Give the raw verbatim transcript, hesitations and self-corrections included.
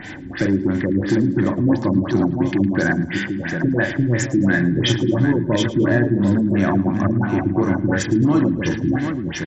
szerintem keresztül, hogy a mozgalmat képtelen, keresztül menni, és akkor az Európa, akkor el tudna menni a második koron keresztül nagyon sok